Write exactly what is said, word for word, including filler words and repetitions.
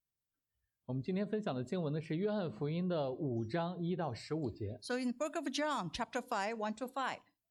我们今天分享的经文呢是约翰福音的五章一到十五节。So in the book of John, chapter five, one to five.